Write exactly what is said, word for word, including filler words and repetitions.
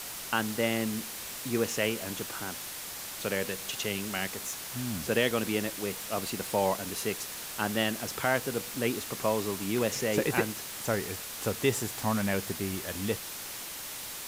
and then U S A and Japan. So they're the cha-ching markets. Mm. So they're going to be in it with obviously the four and the six. And then as part of the latest proposal, the U S A so and... It, sorry, so this is turning out to be a lit...